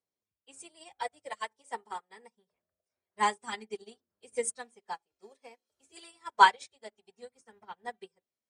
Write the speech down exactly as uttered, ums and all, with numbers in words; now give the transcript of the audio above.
इसीलिए अधिक राहत की संभावना नहीं है। राजधानी दिल्ली इस सिस्टम से काफी दूर है, इसीलिए यहाँ बारिश की गतिविधियों की संभावना बेहद